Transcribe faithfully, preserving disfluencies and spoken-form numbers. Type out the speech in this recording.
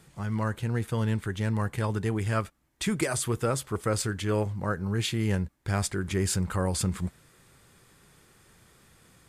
I'm Mark Henry, filling in for Jan Markell. Today we have two guests with us, Professor Jill Martin Rishi and Pastor Jason Carlson from